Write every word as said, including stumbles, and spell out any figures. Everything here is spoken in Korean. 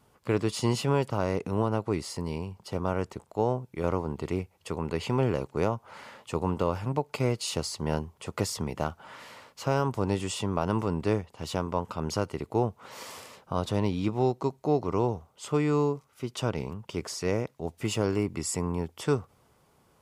그래도 진심을 다해 응원하고 있으니 제 말을 듣고 여러분들이 조금 더 힘을 내고요. 조금 더 행복해지셨으면 좋겠습니다. 사연 보내주신 많은 분들 다시 한번 감사드리고 어, 저희는 이 부 끝곡으로 소유 피처링 긱스의 Officially Missing You 투